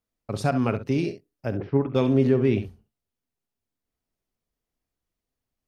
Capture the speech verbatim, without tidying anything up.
Per Sant Martí en surt del millor vi.